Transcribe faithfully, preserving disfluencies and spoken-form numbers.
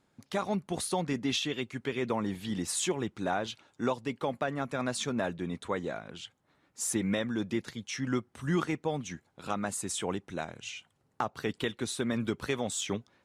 quarante pour cent des déchets récupérés dans les villes et sur les plages lors des campagnes internationales de nettoyage. C'est même le détritus le plus répandu ramassé sur les plages. Après quelques semaines de prévention,